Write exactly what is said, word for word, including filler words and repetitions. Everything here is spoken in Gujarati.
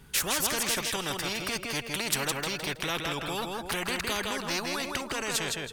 વિશ્વાસ કરી શકતો નથી કે કેટલી ઝડપથી કેટલાક લોકો ક્રેડિટ કાર્ડનું દેવું એકઠું કરે છે.